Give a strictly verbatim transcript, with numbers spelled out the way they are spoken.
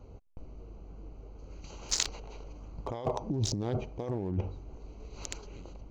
как узнать пароль